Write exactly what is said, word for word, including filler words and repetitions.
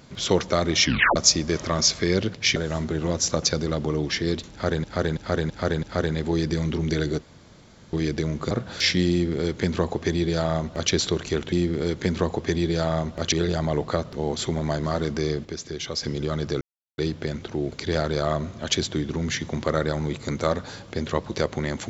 sortare și stații de transfer și am preluat stația de la Bălăușeri, are, are, are, are, are nevoie de un drum de legătură de un car și pentru acoperirea acestor cheltuieli, pentru acoperirea acelei am alocat o sumă mai mare de peste șase milioane de lei pentru crearea acestui drum și cumpărarea unui cântar pentru a putea pune în funcție